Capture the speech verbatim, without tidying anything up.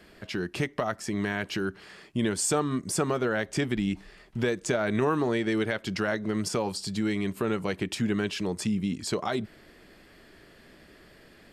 or a kickboxing match or, you know, some some other activity that uh, normally they would have to drag themselves to doing in front of like a two-dimensional T V. So I